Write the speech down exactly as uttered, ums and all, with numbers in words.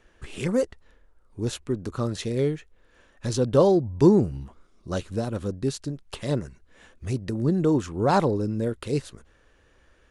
"Hear it?" whispered the concierge, as a dull boom, like that of a distant cannon, made the windows rattle in their casement.